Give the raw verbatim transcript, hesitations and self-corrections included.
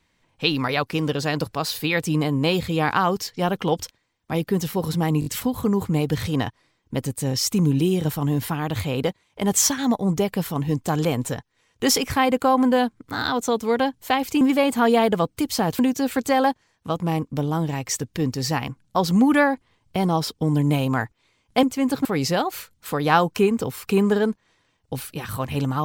Hé, hey, maar jouw kinderen zijn toch pas veertien en negen jaar oud? Ja, dat klopt. Maar je kunt er volgens mij niet vroeg genoeg mee beginnen. Met het uh, stimuleren van hun vaardigheden en het samen ontdekken van hun talenten. Dus ik ga je de komende, nou wat zal het worden, vijftien, wie weet haal jij er wat tips uit van u te vertellen wat mijn belangrijkste punten zijn. Als moeder en als ondernemer. En twintig voor jezelf, voor jouw kind of kinderen. Of ja, gewoon helemaal